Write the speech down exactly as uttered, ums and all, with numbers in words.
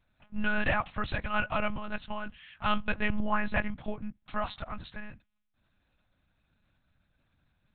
nerd out for a second. I, I don't mind, that's fine. Um, but then why is that important for us to understand?